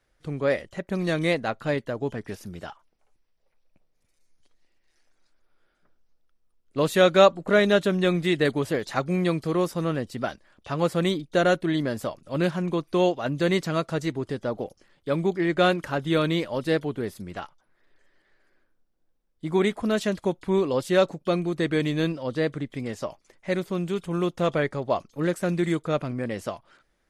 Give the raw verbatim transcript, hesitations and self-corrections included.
통과해 태평양에 낙하했다고 밝혔습니다. 러시아가 우크라이나 점령지 네 곳을 자국 영토로 선언했지만 방어선이 잇따라 뚫리면서 어느 한 곳도 완전히 장악하지 못했다고 영국 일간 가디언이 어제 보도했습니다. 이고리 코나챈코프 러시아 국방부 대변인은 어제 브리핑에서 헤르손주 졸로타 발카와 올렉산드리우카 방면에서